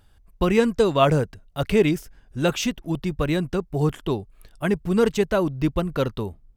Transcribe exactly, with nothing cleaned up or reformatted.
पर्यंत वाढत अखेरीस लक्ष्यित ऊतीपर्यंत पोहोचतो आणि पुनर्चेताउद्दीपन करतो.